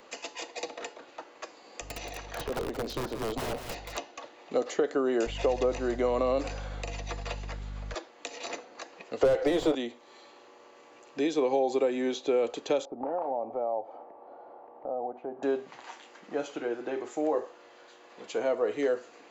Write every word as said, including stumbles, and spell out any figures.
so that we can see that there's no, no trickery or skullduggery going on. In fact, these are the these are the holes that I used uh, to test the Marilon valve, uh, which I did yesterday, the day before, which I have right here.